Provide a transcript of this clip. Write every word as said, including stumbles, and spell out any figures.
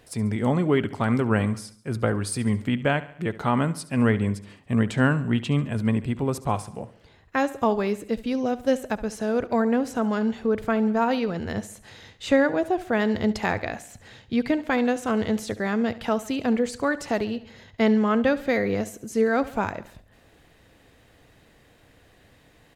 The only way to climb the ranks is by receiving feedback via comments and ratings, in return reaching as many people as possible. As always, if you love this episode or know someone who would find value in this, share it with a friend and tag us. You can find us on Instagram at Kelsey underscore Teddy and Mondo Farias zero five.